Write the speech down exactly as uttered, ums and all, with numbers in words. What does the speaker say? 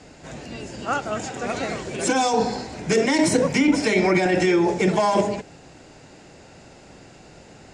Uh-oh. Okay. So the next deep thing we're going to do involves